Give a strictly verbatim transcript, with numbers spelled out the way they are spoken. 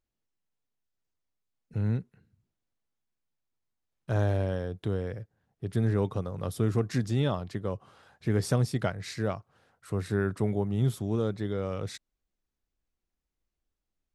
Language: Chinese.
嗯，哎，对，也真的是有可能的。所以说，至今啊，这个这个湘西赶尸啊，说是中国民俗的这个